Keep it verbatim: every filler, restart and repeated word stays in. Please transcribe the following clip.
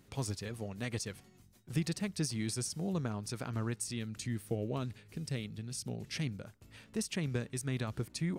positive or negative. The detectors use a small amount of americium two forty-one contained in a small chamber. This chamber is made up of two